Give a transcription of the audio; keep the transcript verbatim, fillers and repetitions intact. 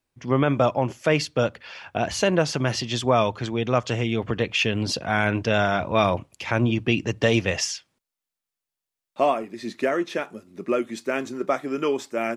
remember on Facebook, uh, send us a message as well, because we'd love to hear your predictions. And, uh, well, can you beat the Davis? Hi, this is Gary Chapman, the bloke who stands in the back of the North Stand